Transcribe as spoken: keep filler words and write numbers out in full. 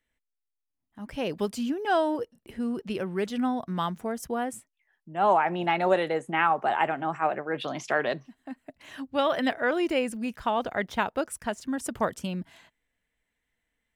Okay. Well, do you know who the original Mom Force was? No, I mean, I know what it is now, but I don't know how it originally started. Well, in the early days, we called our chat books customer support team